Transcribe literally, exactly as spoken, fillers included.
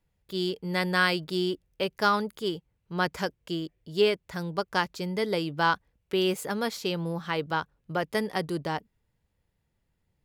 ꯀꯤ ꯅꯅꯥꯏꯒꯤ ꯑꯦꯀꯥꯎꯟꯠꯀꯤ ꯃꯊꯛꯀꯤ ꯌꯦꯠ ꯊꯪꯕ ꯀꯥꯆꯤꯟꯗ ꯂꯩꯕ ꯄꯦꯖ ꯑꯃ ꯁꯦꯝꯃꯨ ꯍꯥꯏꯕ ꯕꯇꯟ ꯑꯗꯨꯗ